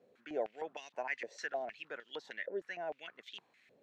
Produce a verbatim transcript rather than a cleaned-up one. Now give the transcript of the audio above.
be a robot that I just sit on, and he better listen to everything I want. If he